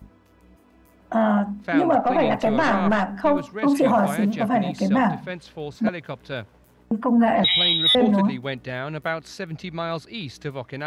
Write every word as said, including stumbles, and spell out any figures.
À, nhưng mà có phải là cái mảng mà không không chị hỏi xin có phải là cái mảng công nghệ